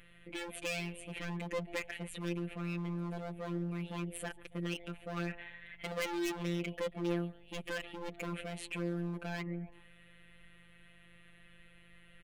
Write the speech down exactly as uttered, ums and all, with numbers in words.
Downstairs, he found a good breakfast waiting for him in the little room where he had supped the night before, and when he had made a good meal, he thought he would go for a stroll in the garden.